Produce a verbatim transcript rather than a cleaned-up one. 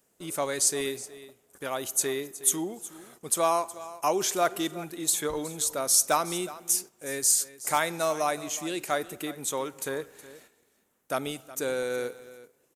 I V S E-Bereich C zu. Und zwar ausschlaggebend ist für uns, dass damit es keinerlei Schwierigkeiten geben sollte, damit äh,